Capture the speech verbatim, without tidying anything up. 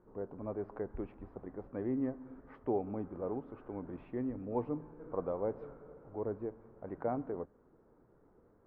Поэтому надо искать точки соприкосновения, что мы, белорусы, что мы, брещане, можем продавать в городе Аликанте.